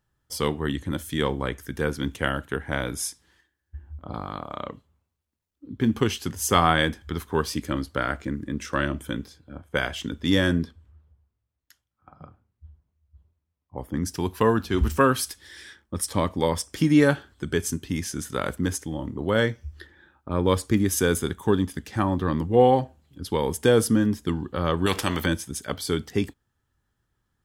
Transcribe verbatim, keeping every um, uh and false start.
So where you kind of feel like the Desmond character has uh, been pushed to the side, but of course he comes back in, in triumphant uh, fashion at the end. Uh, all things to look forward to. But first, let's talk Lostpedia, the bits and pieces that I've missed along the way. Uh, Lostpedia says that according to the calendar on the wall, as well as Desmond, the uh, real-time events of this episode take